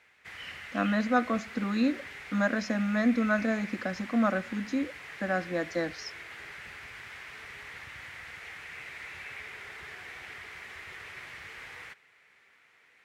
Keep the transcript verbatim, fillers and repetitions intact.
També es va construir més recentment una altra edificació com a refugi per als viatgers.